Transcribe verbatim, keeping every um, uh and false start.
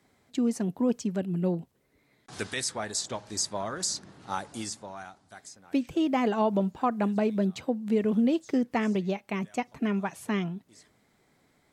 ជួយសង្គ្រោះជីវិតមនុស្ស The best way to stop this virus uh, is via vaccination. វិធីដែលល្អបំផុតដើម្បីបញ្ឈប់វីរុសនេះគឺតាមរយៈការចាក់ថ្នាំវ៉ាក់សាំង